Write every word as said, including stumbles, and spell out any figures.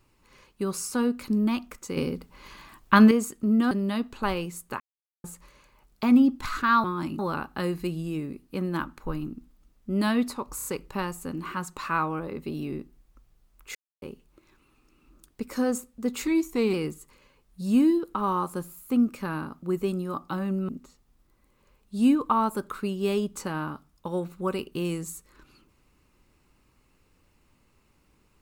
You're so connected, and there's no, no place that has any power over you in that point. No toxic person has power over you, truly. Because the truth is, you are the thinker within your own mind. You are the creator of what it is